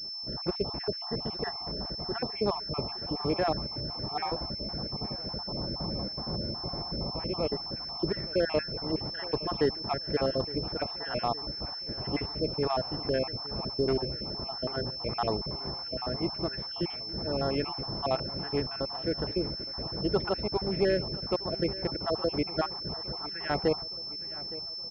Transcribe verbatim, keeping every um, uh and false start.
Je to strašně pomůže tomu, aby se to vyhnat, že nějaké